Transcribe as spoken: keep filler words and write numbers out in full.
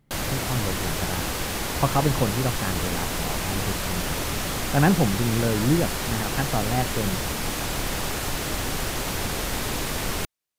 ที่ความลงทุนก็ได้เพราะเขาเป็นคนที่ต้องการเวลาของเราในทุกครั้งดังนั้นผมจึงเลยเลือกนะครับขั้นตอนแรกเป็น